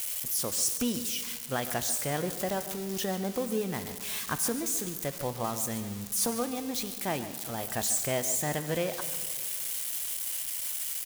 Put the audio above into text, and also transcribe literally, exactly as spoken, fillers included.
Co spíš v lékařské literatuře nebo v jiné? A co myslíte pohlazení? Co o něm říkají lékařské servery?